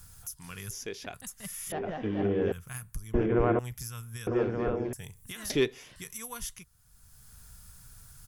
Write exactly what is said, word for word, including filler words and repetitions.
Mereço ser chato. uh, ah, podia gravar um episódio dele. Sim. Eu acho que, eu, eu acho que